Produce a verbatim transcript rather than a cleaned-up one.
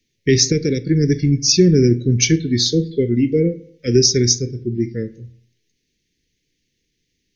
È stata la prima definizione del concetto di software libero ad essere stata pubblicata.